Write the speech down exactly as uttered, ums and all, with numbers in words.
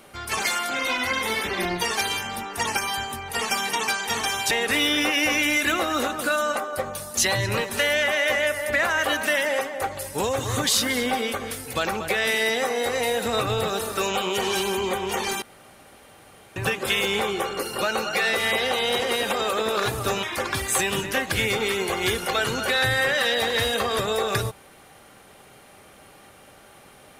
तेरी रूह को चैन दे, प्यार दे, वो खुशी बन गए हो तुम, जिंदगी बन गए हो तुम, जिंदगी बन गए।